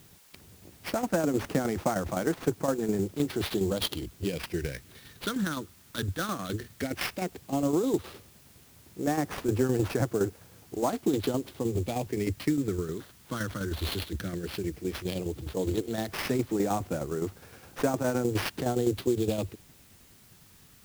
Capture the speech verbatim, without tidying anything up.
South Adams County firefighters took part in an interesting rescue yesterday. Somehow, a dog got stuck on a roof. Max, the German Shepherd, likely jumped from the balcony to the roof. Firefighters assisted Commerce City Police and Animal Control to get Max safely off that roof. South Adams County tweeted out